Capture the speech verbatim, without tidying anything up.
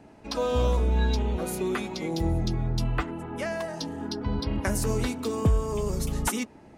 Oh, so it goes. Yeah. And so it goes. See